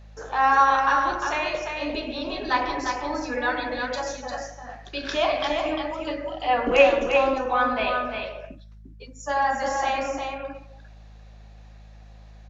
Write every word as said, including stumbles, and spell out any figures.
Uh, I would say in the beginning, like in school, you learn and you just, you just pick it and you put it uh, weight on one leg. It's uh, the same, same